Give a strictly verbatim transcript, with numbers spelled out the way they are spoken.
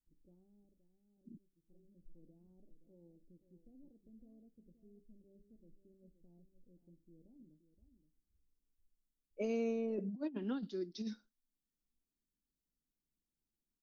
que quisieras mejorar o que quizás de repente ahora que te estoy diciendo esto recién lo estás eh, considerando? Eh, bueno, no, yo, yo,